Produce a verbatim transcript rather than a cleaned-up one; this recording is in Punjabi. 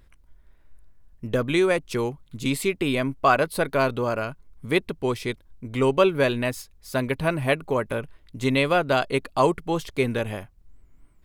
ਡਬਲਿਊ ਐੱਚ ਓ ਜੀ ਸੀ ਟੀ ਐੱਮ ਭਾਰਤ ਸਰਕਾਰ ਦੁਆਰਾ ਵਿੱਤ ਪੋਸ਼ਿਤ ਗਲੋਬਲ ਵੈਲਨੈਸ ਸੰਗਠਨ ਹੈੱਡਕੁਆਰਟਰ, ਜਿਨੇਵਾ ਦਾ ਇੱਕ ਆਉਟਪੋਸਟ ਕੇਂਦਰ ਹੈ।